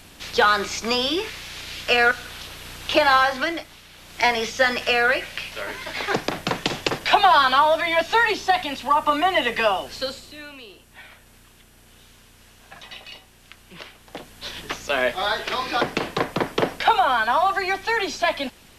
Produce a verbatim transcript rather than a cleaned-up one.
John Snee, Eric, Ken Osmond, and his son Eric. Sorry. Come on, Oliver, your thirty seconds were up a minute ago. So sue me. Sorry. All right, no time. Come on, Oliver, your thirty seconds.